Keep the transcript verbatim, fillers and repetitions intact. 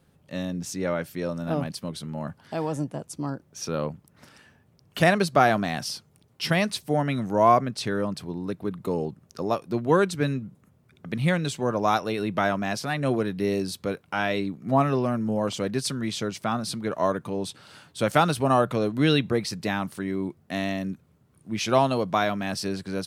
and see how I feel, and then oh. I might smoke some more. I wasn't that smart. So, cannabis biomass. Transforming raw material into a liquid gold. The, lo- the word's been, I've been hearing this word a lot lately, biomass, and I know what it is, but I wanted to learn more, so I did some research, found some good articles. So I found this one article that really breaks it down for you, and we should all know what biomass is because that's